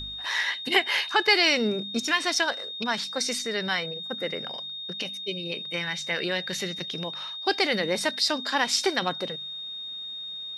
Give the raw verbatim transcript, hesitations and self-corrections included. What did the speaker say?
で、ホテルに、一番最初、まあ、引っ越しする前に、ホテルの受付に電話して予約するときも、ホテルのレセプションからしてなまってる。